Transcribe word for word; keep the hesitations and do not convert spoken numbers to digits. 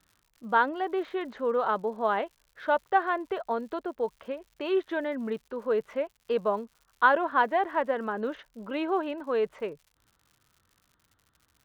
বাংলাদেশের ঝোড়ো আবহাওয়ায় সপ্তাহান্তে অন্ততপক্ষে তেইশ জনের মৃত্যু হয়েছে এবং আরও হাজার হাজার মানুষ গৃহহীন হয়েছে।